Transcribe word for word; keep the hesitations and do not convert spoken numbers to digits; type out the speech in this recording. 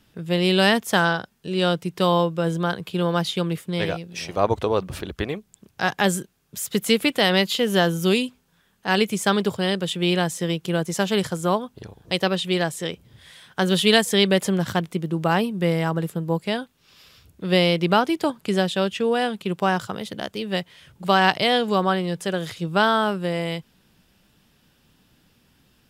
ולי לא יצא להיות איתו בזמן, כאילו ממש יום לפני. רגע, שבעה באוקטובר את בפיליפינים? אז ספציפית, האמת שזה הזוי. היה לי טיסה מתוכננת בשביעי לעשירי, כאילו הטיסה שלי חזור, הייתה בשביעי לעשירי. אז בשביעי לעשירי בעצם נחתתי בדוביי, בארבע לפנות בוקר, ודיברתי איתו, כי זה השעות שהוא ער, כאילו פה היה חמש, לדעתי, והוא כבר היה ער, והוא אמר לי, אני יוצא לרכיבה, ו...